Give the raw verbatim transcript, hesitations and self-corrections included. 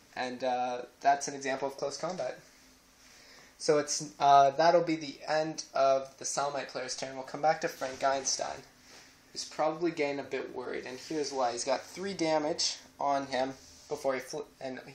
And uh, that's an example of close combat. So it's uh, that'll be the end of the Salamite player's turn. We'll come back to Frank Einstein, who's probably getting a bit worried, and here's why. He's got three damage on him before he fl and